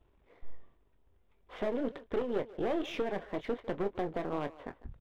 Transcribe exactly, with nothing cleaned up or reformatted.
Салют, привет, я еще раз хочу с тобой поздороваться.